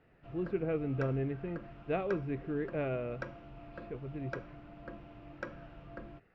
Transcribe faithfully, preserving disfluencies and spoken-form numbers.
Blizzard hasn't done anything. That was the uh, shit, what did he say?